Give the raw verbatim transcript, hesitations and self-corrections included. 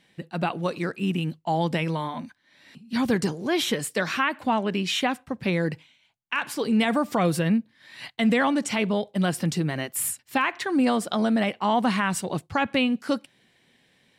about what you're eating all day long. Y'all, they're delicious. They're high quality, chef prepared, absolutely never frozen, and they're on the table in less than two minutes. Factor meals eliminate all the hassle of prepping, cooking.